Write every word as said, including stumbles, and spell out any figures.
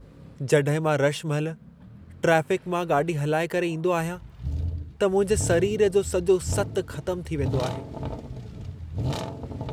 जॾहिं मां रश महिल ट्रैफ़िक मां गाॾी हलाए करे ईंदो आहियां, त मुंहिंजे सरीर जो सॼो सतु ख़तमु थी वेंदो आहे।